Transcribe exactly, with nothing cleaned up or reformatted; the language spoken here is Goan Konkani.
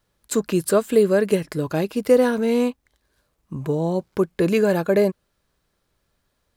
चुकीचो फ्लेवर घेतलो काय कितें रे हावें? बोब पडटली घराकडेन.